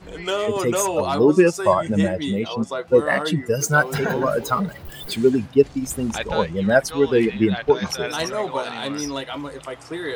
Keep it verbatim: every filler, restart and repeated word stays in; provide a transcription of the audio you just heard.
No, it takes no, a little bit of thought and imagination, like, but it actually does not take a lot of time to really get these things going, and that's where the, the importance is. I know, but I mean, like, I'm if I clear it.